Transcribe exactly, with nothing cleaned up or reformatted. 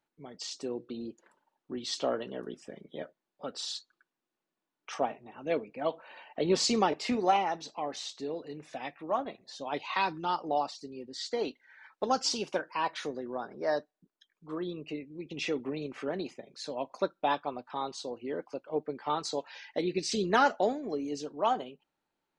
Might still be restarting everything. Yep, let's try it now. There we go. And you'll see my two labs are still, in fact, running. So I have not lost any of the state. But let's see if they're actually running. Yeah, green, can, we can show green for anything. So I'll click back on the console here, click Open Console, and you can see not only is it running,